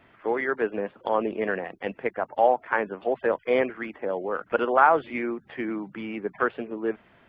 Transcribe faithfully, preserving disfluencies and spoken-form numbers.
for your business on the internet and pick up all kinds of wholesale and retail work. But it allows you to be the person who lives